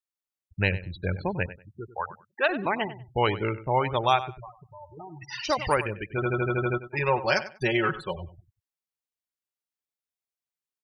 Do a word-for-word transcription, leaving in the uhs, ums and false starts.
Nancy Stencil. Nancy, good morning. Good morning. Boy, there's always a lot to talk about. Jump right in because, you know, last day or so,